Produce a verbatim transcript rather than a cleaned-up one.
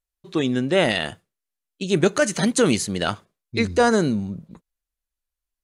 것도 있는데 이게 몇 가지 단점이 있습니다. 음. 일단은